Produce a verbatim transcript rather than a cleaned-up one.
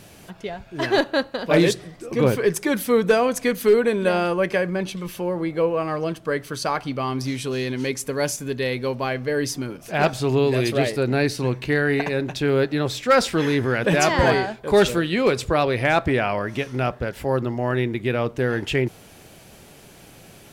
Yeah. yeah. But it's, good go f- it's good food, though. It's good food. And yeah. uh, like I mentioned before, we go on our lunch break for sake bombs usually, and it makes the rest of the day go by very smooth. Absolutely. That's Just right. a nice little carry into it. You know, stress reliever at that yeah. point. Of course, right. for you, it's probably happy hour, getting up at four in the morning to get out there and change.